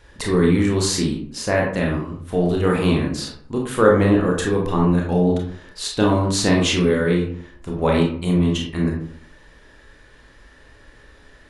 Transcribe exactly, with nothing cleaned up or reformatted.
to her usual seat, sat down, folded her hands, looked for a minute or two upon the old stone sanctuary, the white image, and the